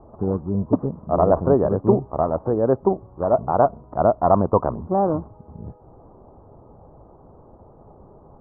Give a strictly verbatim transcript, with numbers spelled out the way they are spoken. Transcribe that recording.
Estoy aquí en Cope. Ahora la estrella eres tú, ahora la estrella eres tú. Y ahora, ahora, ahora, ahora me toca a mí. Claro.